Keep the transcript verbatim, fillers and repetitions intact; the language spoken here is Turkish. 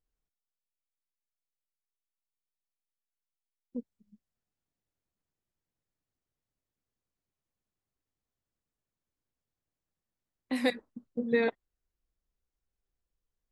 Evet, biliyorum.